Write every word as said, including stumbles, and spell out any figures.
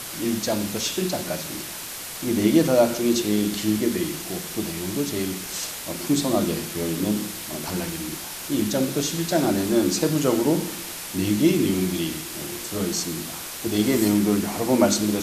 일 장부터 십일 장까지입니다. 이 네 개 단락 중에 제일 길게 되어 있고 또 내용도 제일 풍성하게 되어 있는 단락입니다. 이 일 장부터 십일 장 안에는 세부적으로 네 개의 내용들이 들어 있습니다. 그 네 개의 내용들을 여러 번 말씀드렸습니다.